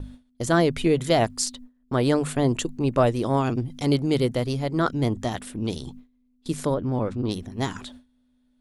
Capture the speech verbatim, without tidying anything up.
As I appeared vexed, my young friend took me by the arm and admitted that he had not meant that for me. He thought more of me than that.